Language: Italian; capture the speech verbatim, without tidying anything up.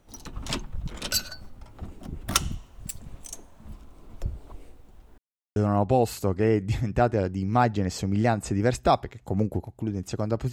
Posto che è diventata di immagine e somiglianza di Verstappen, che comunque conclude in seconda posizione.